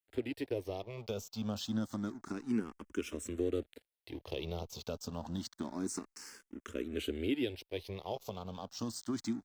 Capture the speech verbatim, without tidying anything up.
Politiker sagen, dass die Maschine von der Ukraine abgeschossen wurde. Die Ukraine hat sich dazu noch nicht geäußert. Ukrainische Medien sprechen auch von einem Abschuss durch die